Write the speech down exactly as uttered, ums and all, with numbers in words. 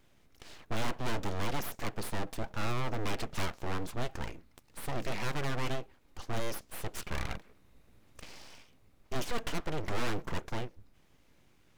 We upload the latest episode to all the major platforms weekly, so if you haven't already, please subscribe. Is your company growing quickly?